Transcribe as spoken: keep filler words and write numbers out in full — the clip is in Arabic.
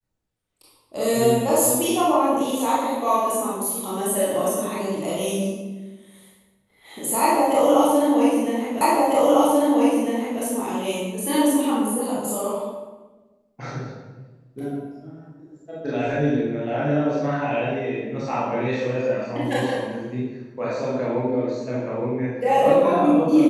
آآ بس، وفي طبعًا إيه، ساعات باحب أقعد أسمع موسيقى مثلًا أو أسمع حاجة من الأغاني. ساعات باعتق أقول أصل أنا هوايتي إن أنا أحب ساعات باعتق أقول أصل أنا هوايتي إن أنا أحب أسمع أغاني، بس أنا باسمعها من الزهق بصراحة. لأ، أنا بصراحة ابتديت أستبدل أغاني، لإن الأغاني اللي أنا باسمعها أغاني ناس عبّرية شوية زي عصام صوصة والناس دي، وحسام كابونجا وإسلام كابونجا، ده ده بقيت كلام جديد.